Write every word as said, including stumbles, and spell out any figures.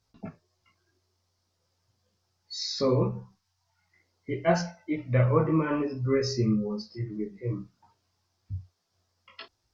So, he asked if the old man's blessing was still with him.